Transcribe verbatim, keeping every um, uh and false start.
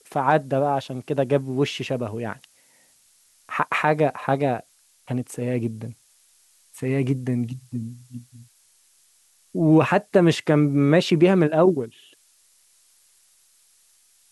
فعدى بقى عشان كده جاب وش شبهه يعني. ح- حاجة حاجة كانت سيئة جدا، سيئة جدا جدا جدا. وحتى مش كان ماشي بيها من الأول.